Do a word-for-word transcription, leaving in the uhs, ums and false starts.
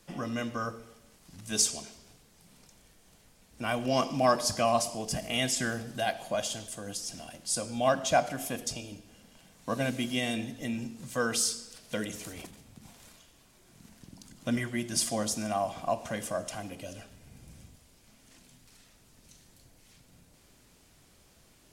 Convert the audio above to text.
remember this one. And I want Mark's gospel to answer that question for us tonight. So Mark chapter fifteen, we're going to begin in verse thirty-three. Let me read this for us, and then I'll, I'll pray for our time together.